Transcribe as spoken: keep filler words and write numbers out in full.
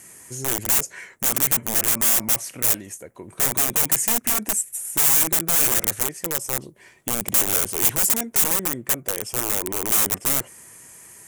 disfraz, una película por la nada más realista, con, con, con, con que simplemente se den cuenta de la referencia, va a ser increíble eso. Y justamente a mí me encanta eso, lo, lo, lo divertido.